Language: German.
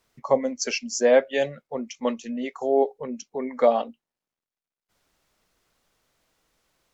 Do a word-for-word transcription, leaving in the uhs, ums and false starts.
Kommen zwischen Serbien und Montenegro und Ungarn.